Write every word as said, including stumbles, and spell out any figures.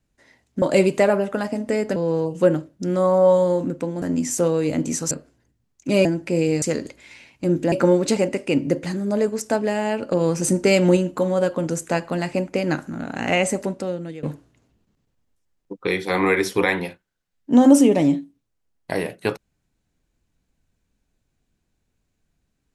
No, evitar hablar con la gente, o bueno, no me pongo ni soy antisocial. Eh, que social, en plan, como mucha gente que de plano no le gusta hablar o se siente muy incómoda cuando está con la gente, no, no, a ese punto no llego. Ok, o sea, no eres huraña. No, no soy huraña. Ah, ya, yo